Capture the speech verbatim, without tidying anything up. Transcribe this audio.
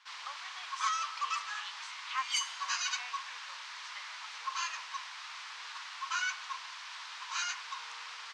Over the ensuing days and weeks, Cappuccino was very frugal with his visits.